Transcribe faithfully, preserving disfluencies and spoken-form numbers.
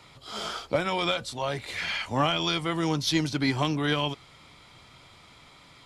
I know what that's like. Where I live, everyone seems to be hungry all the